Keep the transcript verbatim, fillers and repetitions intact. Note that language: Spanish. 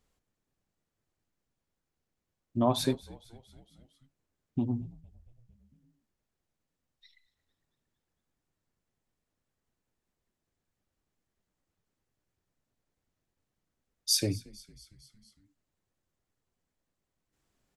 No, sí. Ujú. Sí.